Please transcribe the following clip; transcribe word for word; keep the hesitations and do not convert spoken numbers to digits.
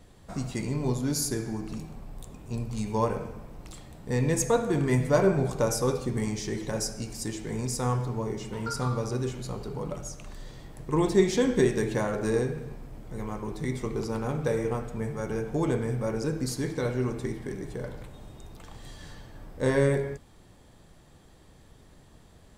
که این موضوع سه‌بعدی، این دیواره، نسبت به محور مختصات که به این شکل هست، ایکسش به این سمت، وایش به این سمت و زدش به سمت بالا است، روتیشن پیدا کرده. اگه من روتیت رو بزنم دقیقاً تو محور حول محور زد بیست و یک درجه روتیت پیدا کرده.